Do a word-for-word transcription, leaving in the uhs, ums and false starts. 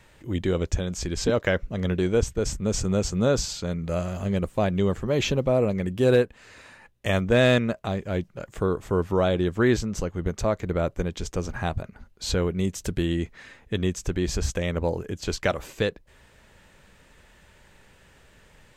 we do have a tendency to say, okay, I'm going to do this, this, and this, and this, and this, and uh, I'm going to find new information about it. I'm going to get it. And then I, I, for, for a variety of reasons, like we've been talking about, then it just doesn't happen. So it needs to be, it needs to be sustainable. It's just got to fit.